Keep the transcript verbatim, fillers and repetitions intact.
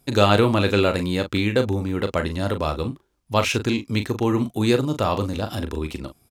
ഗാരോ മലകൾ അടങ്ങിയ പീഠഭൂമിയുടെ പടിഞ്ഞാറ് ഭാഗം വർഷത്തിൽ മിക്കപ്പോഴും ഉയർന്ന താപനില അനുഭവിക്കുന്നു.